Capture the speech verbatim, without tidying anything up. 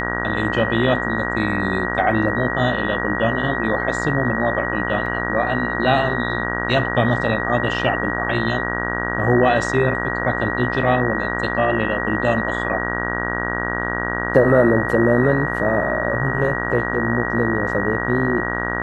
الإيجابيات التي تعلموها إلى بلدانهم ليحسنوا من وضع بلدانهم، وأن لا أن يبقى مثلا هذا الشعب المعين هو أسير فكرة الهجرة والانتقال إلى بلدان أخرى. تماما تماما. فهناك كيد مسلم يا صديقي